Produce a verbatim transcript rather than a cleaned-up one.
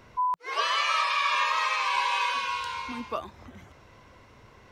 Muito bom.